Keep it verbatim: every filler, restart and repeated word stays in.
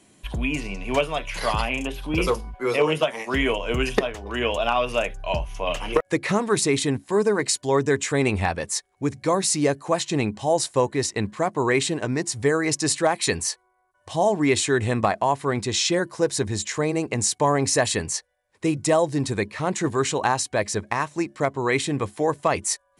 squeezing. He wasn't like trying to squeeze. It was, a, it was, it was like real. It was just like real. And I was like, oh, fuck. The conversation further explored their training habits, with Garcia questioning Paul's focus and preparation amidst various distractions. Paul reassured him by offering to share clips of his training and sparring sessions. They delved into the controversial aspects of athlete preparation before fights,